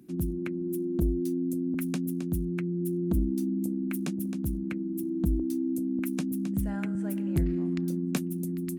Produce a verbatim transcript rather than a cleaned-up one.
Sounds like an earful.